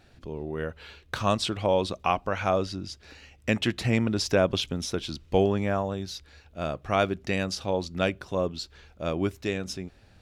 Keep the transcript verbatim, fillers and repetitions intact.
People are aware. Concert halls, opera houses, entertainment establishments such as bowling alleys, uh, private dance halls, nightclubs uh, with dancing.